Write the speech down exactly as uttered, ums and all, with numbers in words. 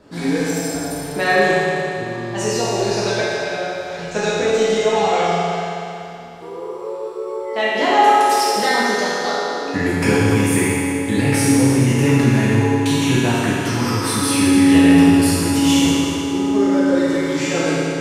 Bah oui. Ah, c'est sûr, pour que ça doit pas être, ça doit pas être évident. Euh... T'aimes bien là? Bien dans tes cartes. Le cœur brisé, l'ex-propriétaire de Malo quitte le parc toujours soucieux du bien-être de son petit chien.